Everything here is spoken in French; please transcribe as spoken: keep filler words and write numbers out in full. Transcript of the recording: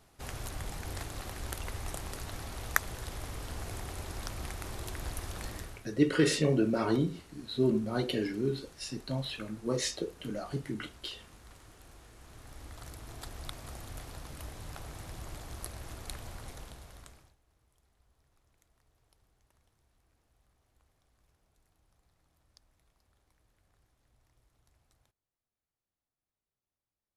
La dépression de Mari, zone marécageuse, s'étend sur l'ouest de la République.